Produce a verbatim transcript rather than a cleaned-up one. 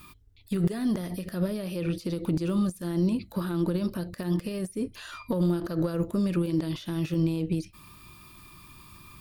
Uganda ekaba yaherukire kugira omuzaani kuhangura empaka nk'ezi omu mwaka gwa rukumi rwenda nshanju n'ebiri.